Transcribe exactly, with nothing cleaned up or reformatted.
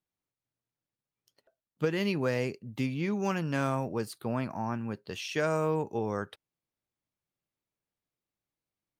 But anyway, do you wanna know what's going on with the show or